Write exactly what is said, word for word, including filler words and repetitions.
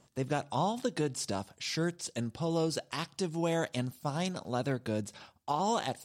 They've got all the good stuff, shirts and polos, activewear, and fine leather goods, all at